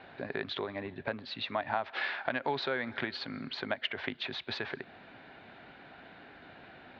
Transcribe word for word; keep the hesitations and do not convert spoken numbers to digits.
installing any dependencies you might have. And it also includes some, some extra features specifically